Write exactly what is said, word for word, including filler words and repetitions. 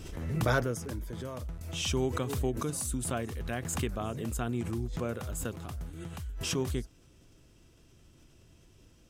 بعد از انفجار show का focus suicide attacks के बाद इंसानी रूह पर असर था। शो के